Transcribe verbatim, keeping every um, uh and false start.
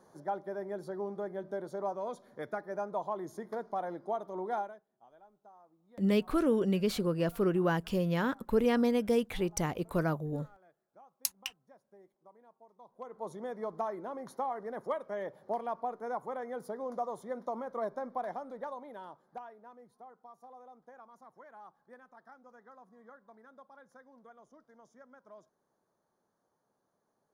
Gal queda en el segundo, en el tercero a dos. Está quedando Holly Secret para el cuarto lugar. Naikuru nĩ gĩcigo gĩa bũrũri wa Kenya kũrĩa Menengai Crater ĩkoragwo. Cuerpos y medio, Dynamic Star viene fuerte por la parte de afuera en el segundo, a doscientos metros, está emparejando y ya domina. Dynamic Star pasa a la delantera, más afuera, viene atacando The Girl of New York, dominando para el segundo en los últimos cien metros.